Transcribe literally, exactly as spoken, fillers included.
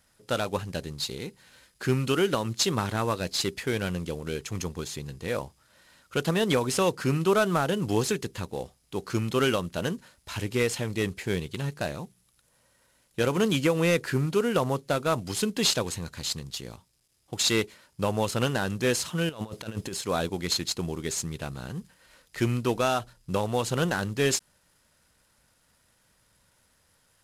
다라고 한다든지 금도를 넘지 마라와 같이 표현하는 경우를 종종 볼 수 있는데요. 그렇다면 여기서 금도란 말은 무엇을 뜻하고 또 금도를 넘다는 바르게 사용된 표현이긴 할까요? 여러분은 이 경우에 금도를 넘었다가 무슨 뜻이라고 생각하시는지요? 혹시 넘어서는 안 될 선을 넘었다는 뜻으로 알고 계실지도 모르겠습니다만 금도가 넘어서는 안 될